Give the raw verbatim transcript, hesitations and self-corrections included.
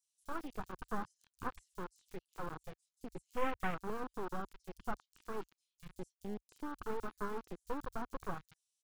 Starting to across Oxford Street, however, he was hailed by a man who wanted to touch a tree, and was in too great a hurry to think about the price.